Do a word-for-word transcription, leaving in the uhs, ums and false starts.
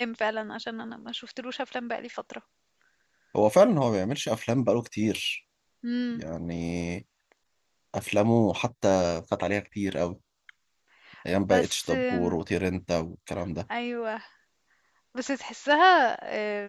ام فعلا عشان انا ما شفتلوش افلام بقالي فتره. هو فعلا هو ما بيعملش افلام بقاله كتير امم. يعني. افلامه حتى فات عليها كتير قوي، ايام بقى اتش بس دبور آم، وطير انت والكلام ده. ايوه، بس تحسها